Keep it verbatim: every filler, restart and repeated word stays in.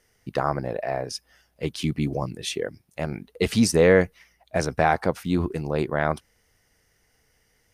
be dominant as a Q B one this year. And if he's there as a backup for you in late rounds,